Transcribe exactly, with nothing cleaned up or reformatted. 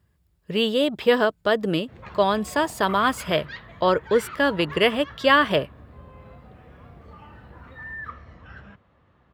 ऋयेभ्यः पद में कौन सा समास है और उसका विग्रह क्या है?